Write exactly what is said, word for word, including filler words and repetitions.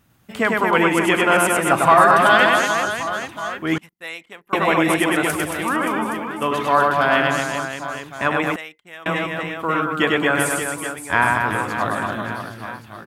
Him for what he's given us in the hard times. We thank him for what he's given us through those hard times. And we thank him for giving us after those hard times.